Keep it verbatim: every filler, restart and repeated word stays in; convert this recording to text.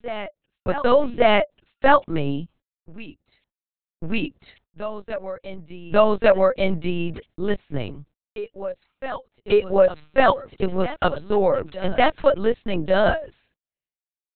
that but those that felt me wept, wept. Those that were indeed, those that were indeed listening. It was felt. It, it was, was felt. It was absorbed, and that's what listening does.